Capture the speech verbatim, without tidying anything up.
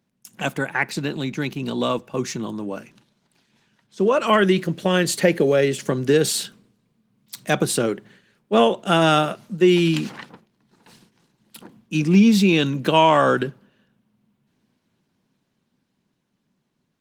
after accidentally drinking a love potion on the way. So what are the compliance takeaways from this episode? Well, uh, the Elysian Guard